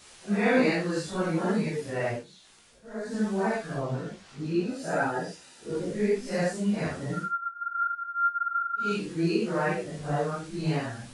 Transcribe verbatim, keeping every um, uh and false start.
Marianne was twenty-one years of age, a person of white color, medium size, with a preexisting abdomen. She could read, write, and play on the piano.